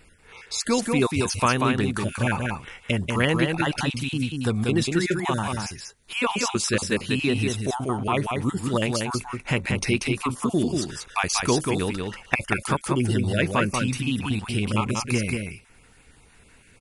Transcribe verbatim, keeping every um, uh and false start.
Schofield has finally been called out and branded I T T the Ministry of Lies. He also said that he and his former wife, Ruth Langsford, had been taken for fools by Schofield after comforting him live on T V when he came out as gay.